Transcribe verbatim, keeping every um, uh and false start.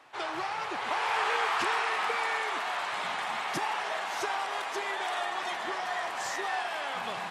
The run! Are you kidding me? Tyler Sabatino with a grand slam!